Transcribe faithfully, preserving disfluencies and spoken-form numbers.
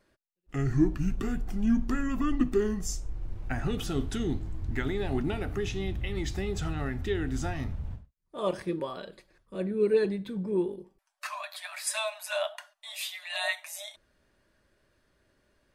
I hope he packed a new pair of underpants. I hope so too. Galina would not appreciate any stains on our interior design. Archibald, are you ready to go? Put your thumbs up if you like the...